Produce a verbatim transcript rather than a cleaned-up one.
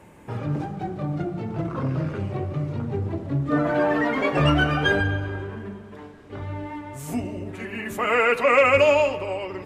Vous qui faites l'endormi